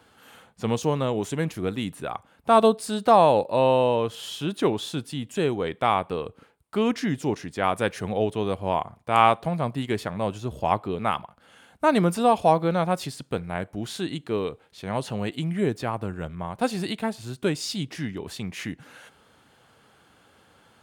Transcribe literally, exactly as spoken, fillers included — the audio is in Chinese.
怎么说呢？我随便举个例子啊，大家都知道，呃，十九世纪最伟大的歌剧作曲家，在全欧洲的话，大家通常第一个想到就是华格纳嘛。那你们知道华格纳他其实本来不是一个想要成为音乐家的人吗？他其实一开始是对戏剧有兴趣。